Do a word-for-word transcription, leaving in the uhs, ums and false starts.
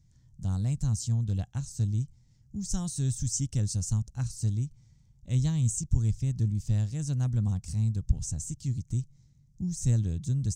dans l'intention de la harceler ou sans se soucier qu'elle se sente harcelée, ayant ainsi pour effet de lui faire raisonnablement craindre pour sa sécurité ou celle d'une de